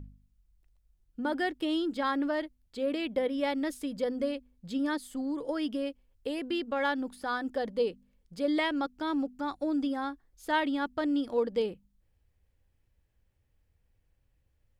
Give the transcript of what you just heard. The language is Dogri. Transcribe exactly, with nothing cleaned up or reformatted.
मगर केईं जानवर जेह्ड़े डरियै नस्सी जंदे जि'यां सूर होई गे एह् बी बड़ा नुक्सान करदे जेल्लै मक्कां मुक्कां होंदियां साढ़ियां भन्नी ओड़दे